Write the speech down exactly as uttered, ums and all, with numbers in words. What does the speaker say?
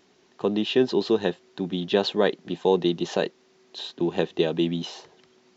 conditions also have to be just right before they decides to have their babies